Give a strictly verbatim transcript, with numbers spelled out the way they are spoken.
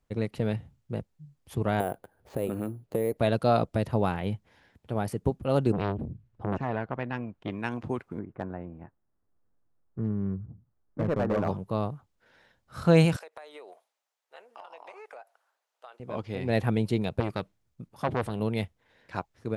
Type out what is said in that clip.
เล็กๆใช่ไหมแบบสุราใส่อือฮึตัวเล็กไปแล้วก็ไปถวายถวายเสร็จปุ๊บแล้วก็ดื่มเองถวายใช่แล้วก็ไปนั่งกินนั่งพูดคุยกันอะไรอย่างเงี้ยอืมแต่ไม่เคยส่วนไปเลยเหรอตัวผมก็เคยเคยไปอยู่นั้นตอ๋ออนเล็กๆละตอนที่แบบโอเคไม่มีอะไรทำจริงๆอ่ะไปอยู่กับครอบครัวฝั่งนู้นไงครับคือแบ